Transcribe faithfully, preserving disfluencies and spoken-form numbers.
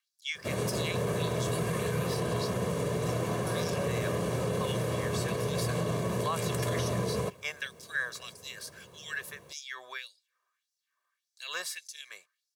You can take these pieces, read them over yourself. Listen, lots of Christians in their prayers like this: Lord, if it be your will. Now listen to me.